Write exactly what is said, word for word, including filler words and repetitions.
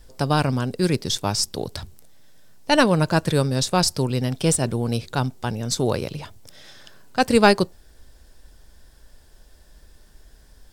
varman yritysvastuuta. Tänä vuonna Katri on myös vastuullinen kesäduuni-kampanjan suojelija. Katri vaikuttaa